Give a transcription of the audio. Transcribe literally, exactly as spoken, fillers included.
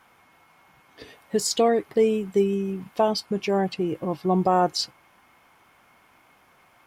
Historically, the vast majority of Lombards